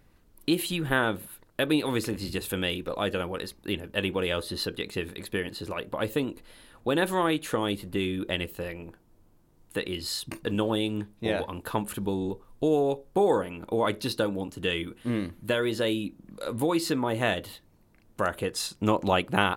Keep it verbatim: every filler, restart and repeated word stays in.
if you have, I mean, obviously this is just for me, but I don't know what it's, you know, anybody else's subjective experience is like. But I think whenever I try to do anything that is annoying yeah. or uncomfortable or boring or I just don't want to do, mm. there is a, a voice in my head, brackets, not like that,